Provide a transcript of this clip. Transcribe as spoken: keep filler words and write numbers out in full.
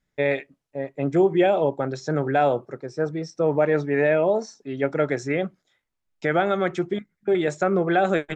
Eh, eh, en lluvia o cuando esté nublado, porque si has visto varios videos, y yo creo que sí, que van a Machu Picchu y está nublado y